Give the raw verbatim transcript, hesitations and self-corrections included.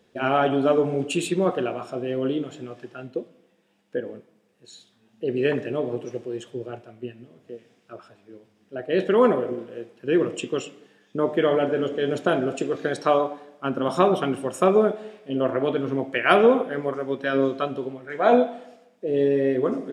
Ha ayudado muchísimo a que la baja de Oli no se note tanto, pero bueno, es evidente, ¿no? Vosotros lo podéis juzgar también, ¿no? Que la baja ha sido la que es, pero bueno, te digo, los chicos, no quiero hablar de los que no están, los chicos que han estado, han trabajado, se han esforzado, en los rebotes nos hemos pegado, hemos reboteado tanto como el rival, eh, bueno,